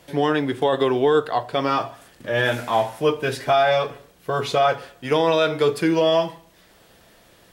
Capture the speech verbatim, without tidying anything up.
Morning before I go to work, I'll come out and I'll flip this coyote first side. You don't want to let him go too long